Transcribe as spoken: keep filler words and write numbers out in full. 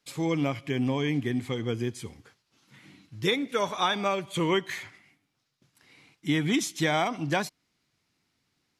vor nach der neuen Genfer Übersetzung. Denkt doch einmal zurück. Ihr wisst ja, dass